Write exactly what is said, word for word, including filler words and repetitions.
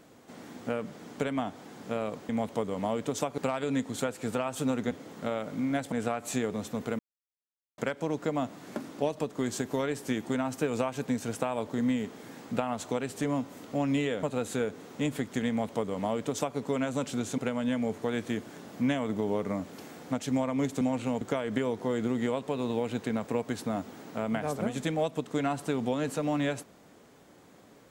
prema tim otpadom, ali to svakako pravilniku Svetske zdravstvene organizacije, odnosno prema preporukama, otpad koji se koristi, koji nastaje od zaštitnih sredstava koji mi danas koristimo, on nije smatra se infektivnim otpadom, ali to svakako ne znači da se prema njemu ophoditi neodgovorno. Znači moramo isto možemo kao i bilo koji drugi otpad odložiti na propisna mesta. Međutim, otpad koji nastaje u bolnicama, on jeste